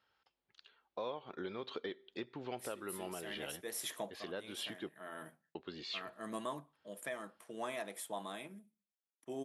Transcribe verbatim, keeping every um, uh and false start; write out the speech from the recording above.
Or, le nôtre est épouvantablement c'est, c'est, mal géré. Ben, si je comprends et c'est là-dessus que un, l'opposition. Un, un moment où on fait un point avec soi-même pour